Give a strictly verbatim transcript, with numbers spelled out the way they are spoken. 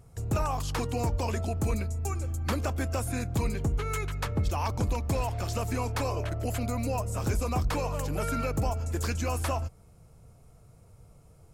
Tard, je côtoie encore les gros bonnets. Même ta pétasse est étonnée. Je la raconte encore car je la vis encore. Au plus profond de moi, ça résonne hardcore. Je n'assumerai pas d'être réduit à ça.